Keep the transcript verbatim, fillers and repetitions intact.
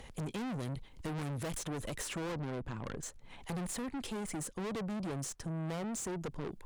In England, they were invested with extraordinary powers, and in certain cases owed obedience till men save the Pope.